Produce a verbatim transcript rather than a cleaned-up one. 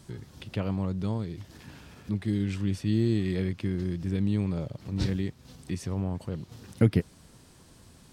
euh, qui est carrément là-dedans. Et donc euh, je voulais essayer et avec euh, des amis, on, a, on y est allé et c'est vraiment incroyable. Ok.